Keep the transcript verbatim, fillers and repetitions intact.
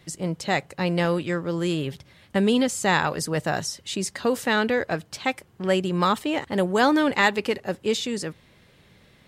In tech, I know you're relieved. Amina Sow is with us. She's co-founder of Tech Lady Mafia and a well-known advocate of issues of